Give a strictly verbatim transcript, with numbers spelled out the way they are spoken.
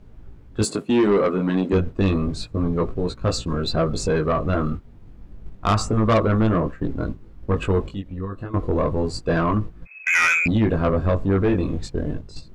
Just a few of the many good things Flamingo Pool's customers have to say about them. Ask them about their mineral treatment, which will keep your chemical levels down and you to have a healthier bathing experience.